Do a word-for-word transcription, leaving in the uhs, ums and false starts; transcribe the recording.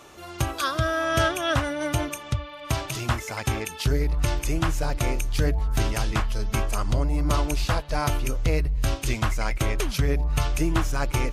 Things I get dread, things I get dread. For a little bit of money, man, we shut off your head. Things I get dread, things I get